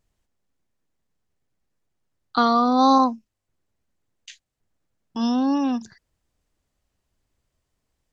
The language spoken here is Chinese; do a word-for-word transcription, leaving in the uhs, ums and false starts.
哦，嗯，